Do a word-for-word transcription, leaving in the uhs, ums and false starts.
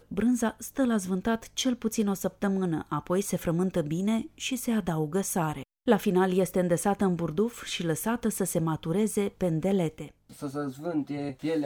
Brânza stă la zvântat cel puțin o săptămână, apoi se frământă bine și se adaugă sare. La final este îndesată în burduf și lăsată să se matureze pe îndelete. Să se zvânte pielea